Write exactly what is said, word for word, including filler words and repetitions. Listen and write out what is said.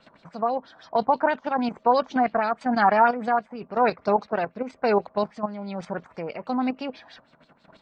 o pokračovaní spoločnej práce na realizácii projektov, ktoré prispejú k posilneniu srbskej ekonomiky